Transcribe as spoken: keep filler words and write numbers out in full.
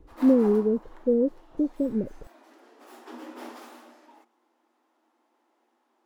Mary was first to submit.